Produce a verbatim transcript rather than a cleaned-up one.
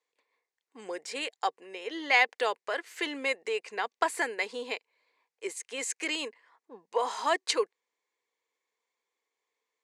مجھے اپنے لیپ ٹاپ پر فلمیں دیکھنا پسند نہیں ہے۔ اس کی اسکرین بہت چھوٹی